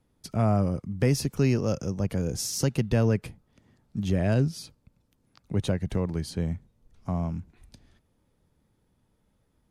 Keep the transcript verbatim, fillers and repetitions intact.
uh, basically uh, like a psychedelic jazz, which I could totally see. Um,